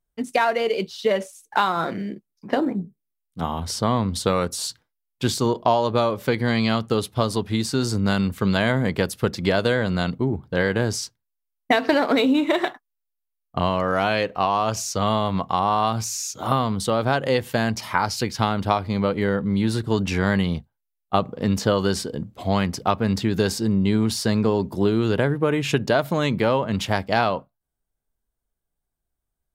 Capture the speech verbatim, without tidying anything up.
scouted. It's just um, filming. Awesome. So it's just all about figuring out those puzzle pieces, and then from there it gets put together, and then, ooh, there it is. Definitely. All right. Awesome. Awesome. So I've had a fantastic time talking about your musical journey up until this point, up into this new single, Glue, that everybody should definitely go and check out.